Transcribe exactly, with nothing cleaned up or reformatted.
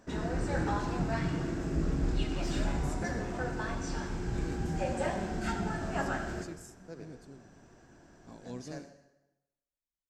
Tabii. Ha, orada